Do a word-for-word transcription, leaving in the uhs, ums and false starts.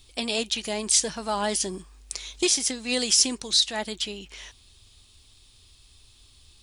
an edge against the horizon. This is a really simple strategy.